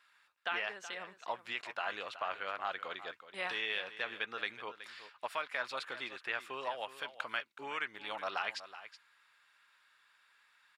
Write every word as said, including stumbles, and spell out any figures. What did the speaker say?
Dejligt ja, at se ham. Og virkelig dejligt også bare at høre, han har det godt igen. Ja. Det, det har vi ventet længe på. Og folk kan altså også godt lide det. Det har fået over fem komma otte millioner likes.